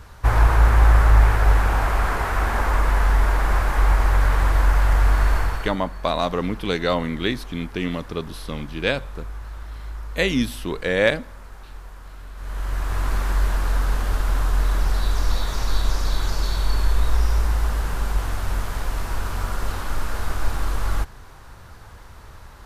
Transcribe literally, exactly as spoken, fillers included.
que é uma palavra muito legal em inglês, que não tem uma tradução direta, é isso, é